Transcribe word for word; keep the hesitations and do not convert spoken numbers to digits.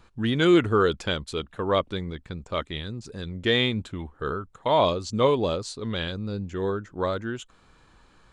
renewed her attempts at corrupting the Kentuckians and gained to her cause no less a man than George Rogers.